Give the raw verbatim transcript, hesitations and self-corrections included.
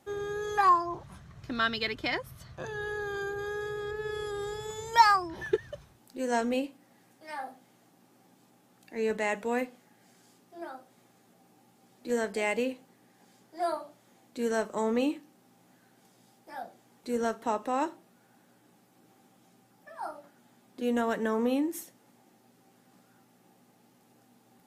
No. Can Mommy get a kiss? No. You love me? No. Are you a bad boy? No. Do you love Daddy? No. Do you love Omi? No. Do you love Papa? No. Do you know what no means?